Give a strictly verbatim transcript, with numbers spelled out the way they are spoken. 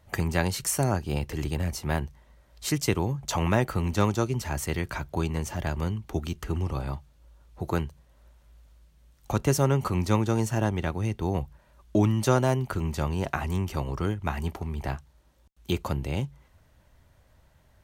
굉장히 식상하게 들리긴 하지만 실제로 정말 긍정적인 자세를 갖고 있는 사람은 보기 드물어요. 혹은 겉에서는 긍정적인 사람이라고 해도 온전한 긍정이 아닌 경우를 많이 봅니다. 예컨대